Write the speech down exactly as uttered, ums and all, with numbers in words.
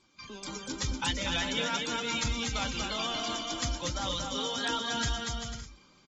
I never knew I could be, but no, 'cause I was so down.